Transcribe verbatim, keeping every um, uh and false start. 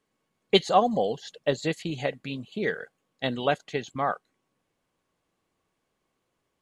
It's almost as if he had been here and left his mark.